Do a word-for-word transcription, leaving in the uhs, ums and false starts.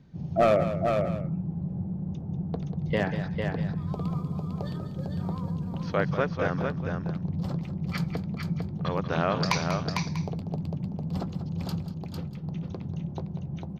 Uh, uh. Yeah, yeah, yeah. yeah. So I clipped them. I clipped them. Oh, what the hell? What the hell?